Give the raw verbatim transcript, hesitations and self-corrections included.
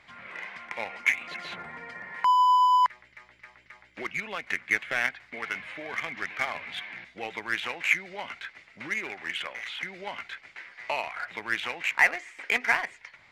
Oh, Jesus. Would you like to get fat, more than four hundred pounds? Well, the results you want, real results you want, are the results... I was impressed.